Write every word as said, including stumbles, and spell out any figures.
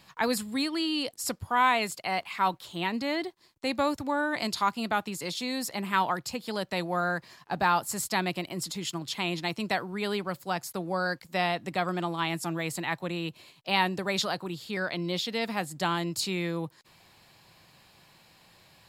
I was really surprised at how candid they both were in talking about these issues and how articulate they were about systemic and institutional change. And I think that really reflects the work that the Government Alliance on Race and Equity and the Racial Equity Here initiative has done to